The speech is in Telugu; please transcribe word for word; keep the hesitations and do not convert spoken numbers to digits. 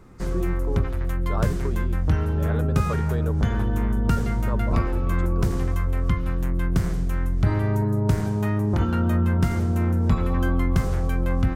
స్వింగ్ కోడ్ జారిపోయి నేల మీద పడిపోయినప్పుడు ఎంత బాగా అనిపించిందో.